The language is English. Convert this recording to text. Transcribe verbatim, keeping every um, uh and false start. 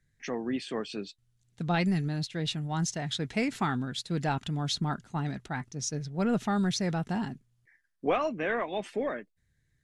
resources. The Biden administration wants to actually pay farmers to adopt more smart climate practices. What do the farmers say about that? Well, they're all for it.